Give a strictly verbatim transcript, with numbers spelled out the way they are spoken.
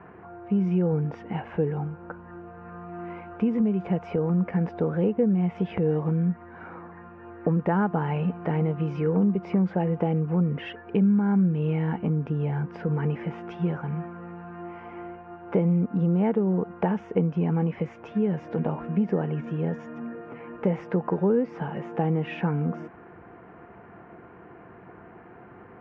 Visionserfüllung. Diese Meditation kannst du regelmäßig hören, um dabei deine Vision bzw. deinen Wunsch immer mehr in dir zu manifestieren. Denn je mehr du das in dir manifestierst und auch visualisierst, desto größer ist deine Chance,